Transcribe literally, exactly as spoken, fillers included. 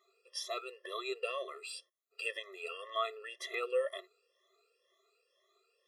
seven billion dollars, giving the online retailer an